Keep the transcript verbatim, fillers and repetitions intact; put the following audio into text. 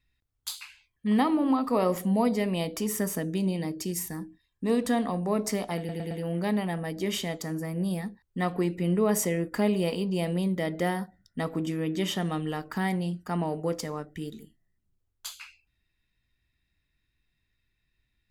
Mnamo mwaka wa elfu moja mia tisa sabini na tisa, Milton Obote aliungana na majeshi ya Tanzania na kuipindua serikali ya Idi Amin Dada na kujirejesha mamlakani kama Obote wa pili.